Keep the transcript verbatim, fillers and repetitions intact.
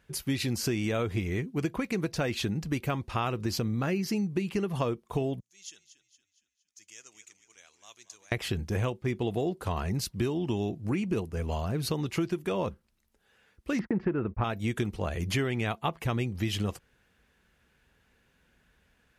It's Vision C E O here with a quick invitation to become part of this amazing beacon of hope called Vision. Together we can put our love into action to help people of all kinds build or rebuild their lives on the truth of God. Please consider the part you can play during our upcoming Vision of